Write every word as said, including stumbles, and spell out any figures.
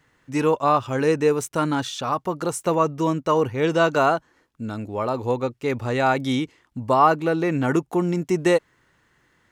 ದಿರೋ ಆ ಹಳೇ ದೇವಸ್ಥಾನ ಶಾಪಗ್ರಸ್ತವಾದ್ದು ಅಂತ ಅವ್ರ್ ಹೇಳ್ದಾಗ ನಂಗ್ ಒಳಗ್ ಹೋಗಕ್ಕೇ ಭಯ ಆಗಿ ಬಾಗ್ಲಲ್ಲೇ ನಡುಗ್ಕೊಂಡ್ ನಿಂತಿದ್ದೆ.